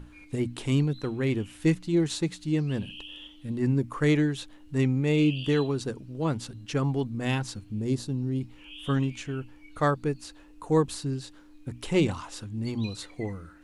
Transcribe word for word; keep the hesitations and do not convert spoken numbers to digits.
They came at the rate of fifty or sixty a minute, and in the craters they made there was at once a jumbled mass of masonry, furniture, carpets, corpses, a chaos of nameless horror.